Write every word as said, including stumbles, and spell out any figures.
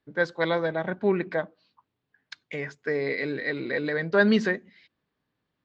de escuelas de la República, este, el, el, el evento en MICE,